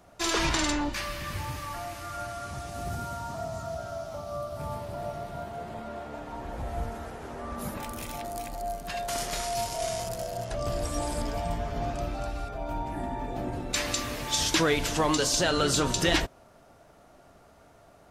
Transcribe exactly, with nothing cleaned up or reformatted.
Straight from the cellars of death.